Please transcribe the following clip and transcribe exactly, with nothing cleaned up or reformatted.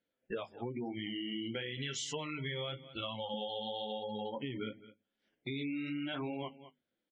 يخرج من بين الصلب والترائب إنه